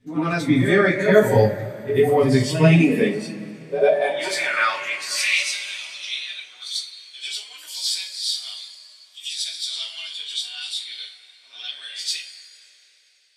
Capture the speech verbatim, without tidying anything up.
One has to be very careful if one's explaining things. That, and using an analogy to say it's an analogy, and of course, there's a wonderful sentence, um, a few sentences I wanted to just ask you to elaborate.